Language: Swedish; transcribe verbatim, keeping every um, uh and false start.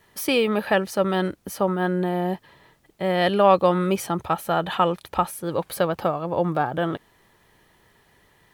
ser ju mig själv som en, som en eh, eh, lagom missanpassad, halvt passiv observatör av omvärlden.